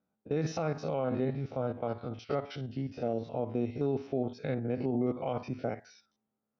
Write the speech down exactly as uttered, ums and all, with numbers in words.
Their sites are identified by construction details of their hill forts and metalwork artifacts.